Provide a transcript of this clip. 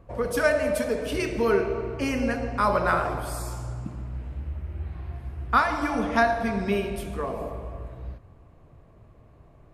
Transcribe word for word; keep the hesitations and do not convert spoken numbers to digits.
pertaining to the people in our lives. Are you helping me to grow?